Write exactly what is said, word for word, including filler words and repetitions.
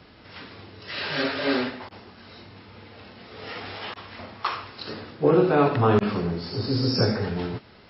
What about mindfulness? This is the second one.